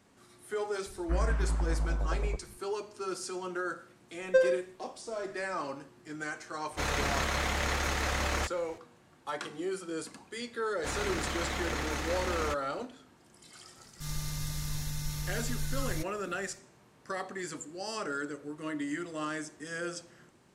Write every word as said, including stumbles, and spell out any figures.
fill this for water displacement, I need to fill up the cylinder and get it upside down in that trough of water. So I can use this beaker. I said it was just here to move water around. As you're filling, one of the nice properties of water that we're going to utilize is